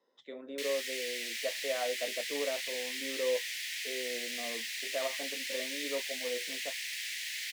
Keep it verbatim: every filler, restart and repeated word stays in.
que un libro de, ya sea de caricaturas o un libro eh, no, que sea bastante entretenido, como de ciencia